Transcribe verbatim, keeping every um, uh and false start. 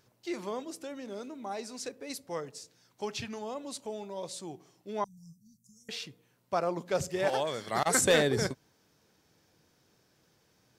que vamos terminando mais um C P Esportes. Continuamos com o nosso um para Lucas Guerra. Oh, vai virar uma série.